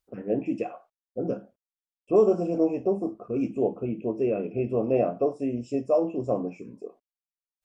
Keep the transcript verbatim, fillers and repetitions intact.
本人去讲等等，所有的这些东西都是可以做，可以做这样，也可以做那样，都是一些招数上的选择。